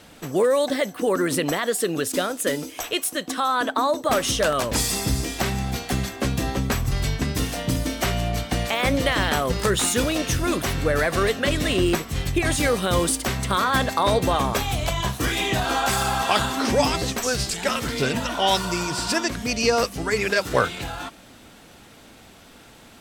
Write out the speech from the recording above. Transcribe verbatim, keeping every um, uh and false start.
World headquarters in Madison, Wisconsin, it's the Todd Alba Show. And now, pursuing truth wherever it may lead, here's your host, Todd Alba. Across Wisconsin on the Civic Media Radio Network.